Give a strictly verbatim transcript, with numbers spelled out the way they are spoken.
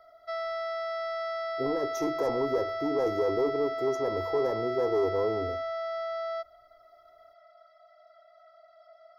Una chica muy activa y alegre que es la mejor amiga de Heroine.